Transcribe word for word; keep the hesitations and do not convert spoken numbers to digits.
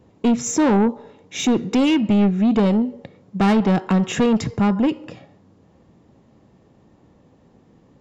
If so, should they be ridden by the untrained public?